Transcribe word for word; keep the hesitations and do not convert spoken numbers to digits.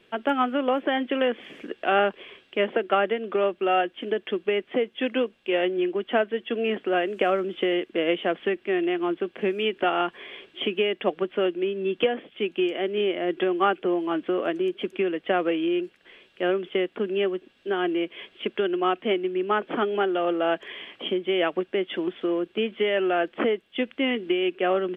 Atang anzu Los Angeles uh kesa Garden Grove la chinda thukbe che chuduk ningu chazu chungis la in gauramche be shapsek ne anzu phemi ta chige thokbucho mi nigas chigi ani donga to anzu ani chipkyu la chabai gauramche thunye na ne chipto ma pheni mi ma changma la la shinje yakut pe chungsu dj la che chupte de gauram